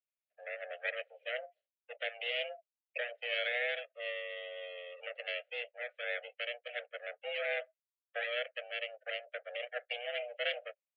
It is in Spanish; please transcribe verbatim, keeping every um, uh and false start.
en las barras social, y también considerar eh, lo que me decís, ¿no? Sobre diferentes alternativas, poder tener en cuenta también opiniones diferentes.